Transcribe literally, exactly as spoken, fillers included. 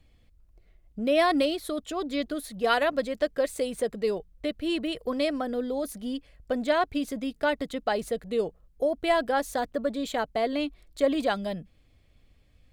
नेहा नेईं सोचो जे तुस ञारां बजे तक्कर सेई सकदे ओ ते फ्ही बी उ'नें मनोलोस गी पंजाह् फीसदी घट्ट च पाई सकदे ओ, ओह् भ्यागा सत्त बजे शा पैह्‌लें चली जाङन।